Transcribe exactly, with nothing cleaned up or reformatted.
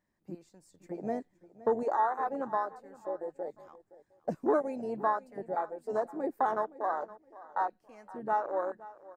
patients to treatment, but we are having a volunteer shortage right now where we need volunteer drivers. So that's my final plug, uh, cancer dot org.